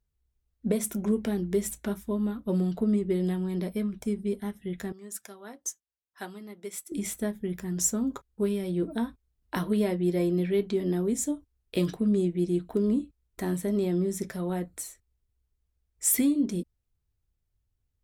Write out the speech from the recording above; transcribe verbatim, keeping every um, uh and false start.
Best Group and Best Performer omu nkumi ibiri na mwenda M T V Africa Music Awards hamwe na Best East African Song Where You Are ahu yabaire aine Radio na Weasel enkumi ibiri ikumi Tanzania Music Awards. Cindy